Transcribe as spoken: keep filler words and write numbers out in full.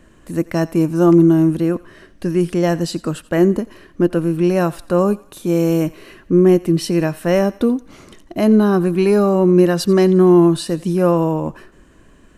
τη δεκάτη εβδόμη Νοεμβρίου του δύο χιλιάδες είκοσι πέντε με το βιβλίο αυτό και με την συγγραφέα του. Ένα βιβλίο μοιρασμένο σε δύο